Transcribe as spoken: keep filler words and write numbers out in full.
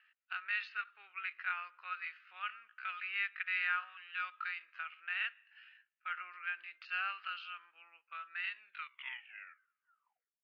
A més de publicar el codi font, calia crear un lloc a internet per organitzar el desenvolupament de tot.